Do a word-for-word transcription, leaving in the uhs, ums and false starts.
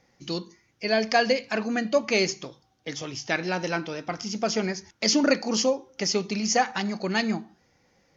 El alcalde argumentó que esto, el solicitar el adelanto de participaciones, es un recurso que se utiliza año con año